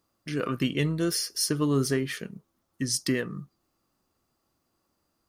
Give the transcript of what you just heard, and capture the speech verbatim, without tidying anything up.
The knowledge of the Indus civilization is dim.